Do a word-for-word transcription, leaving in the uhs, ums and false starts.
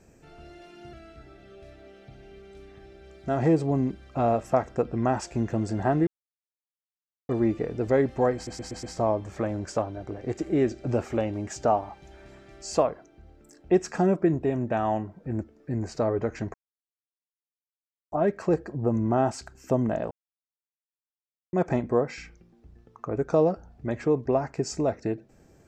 Now here's one uh, fact that the masking comes in handy. Auriga, the very bright star of the Flaming Star Nebula. It is the Flaming Star. So, it's kind of been dimmed down in the, in the star reduction. I click the mask thumbnail. My paintbrush, go to color, make sure black is selected,